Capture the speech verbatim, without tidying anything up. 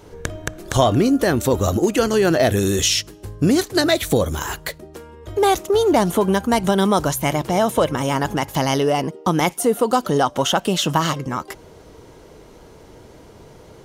Ha minden fogam ugyanolyan erős, miért nem egyformák? Mert minden fognak megvan a maga szerepe a formájának megfelelően. A metszőfogak laposak és vágnak.